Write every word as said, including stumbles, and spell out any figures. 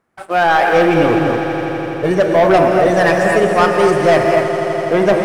uh, A V node. There is a problem. There is an accessory pathway is there. There is the